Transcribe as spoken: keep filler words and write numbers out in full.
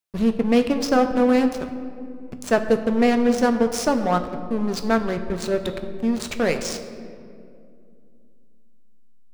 but he could make himself no answer, except that the man resembled someone of whom his memory preserved a confused trace.